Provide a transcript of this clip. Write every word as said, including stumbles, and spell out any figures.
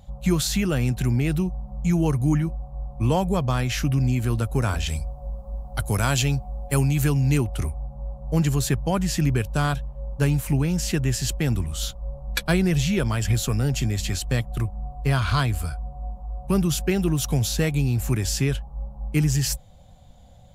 que oscila entre o medo e o orgulho, logo abaixo do nível da coragem. A coragem é o nível neutro, onde você pode se libertar da influência desses pêndulos. A energia mais ressonante neste espectro é a raiva. Quando os pêndulos conseguem enfurecer, eles estão